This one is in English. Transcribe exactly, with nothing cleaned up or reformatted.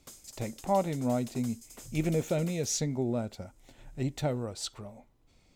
take part in writing, even if only a single letter, a Torah scroll.